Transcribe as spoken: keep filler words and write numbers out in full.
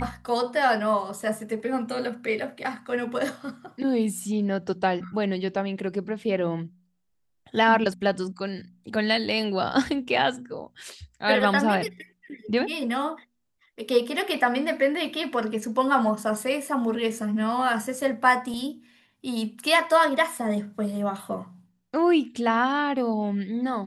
mascota, no, o sea, se te pegan todos los pelos, qué asco, no puedo. Uy, sí, no, total. Bueno, yo también creo que prefiero lavar los platos con, con la lengua. Qué asco. A ver, Pero vamos a también ver. depende de Dime. qué, ¿no? Que creo que también depende de qué, porque supongamos, haces hamburguesas, ¿no? Haces el patty y queda toda grasa después debajo. Uy, claro. No.